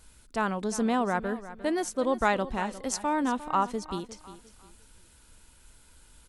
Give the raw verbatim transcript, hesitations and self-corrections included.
Donald is a male robber, then this little bridle path is far enough off his beat.